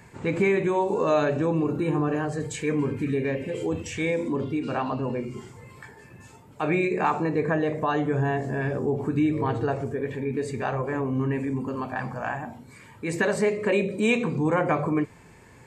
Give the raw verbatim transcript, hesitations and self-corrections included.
देखिए जो जो मूर्ति हमारे यहाँ से छः मूर्ति ले गए थे वो छः मूर्ति बरामद हो गई। अभी आपने देखा लेखपाल जो हैं वो खुद ही पाँच लाख रुपए के ठगी के शिकार हो गए, उन्होंने भी मुकदमा कायम कराया है। इस तरह से करीब एक बोरा डॉक्यूमेंट